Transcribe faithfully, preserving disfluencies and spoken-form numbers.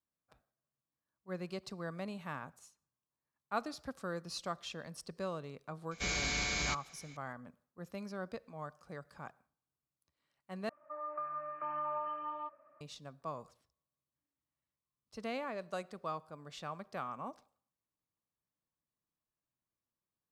where they get to wear many hats. Others prefer the structure and stability of working in an office environment, where things are a bit more clear-cut. And then a combination of both. Today, I would like to welcome Rochelle McDonald,